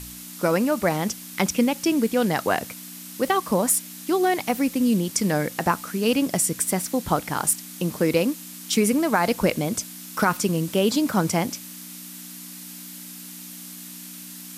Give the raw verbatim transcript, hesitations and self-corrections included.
growing your brand, and connecting with your network. With our course, you'll learn everything you need to know about creating a successful podcast, including choosing the right equipment, crafting engaging content,